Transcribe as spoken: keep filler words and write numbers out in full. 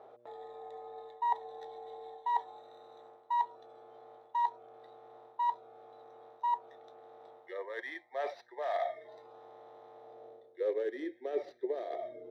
Говорит Москва. Говорит Москва.